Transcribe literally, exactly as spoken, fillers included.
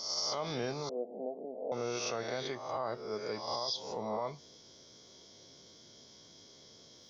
Some men were smoking on a gigantic pipe that they passed from one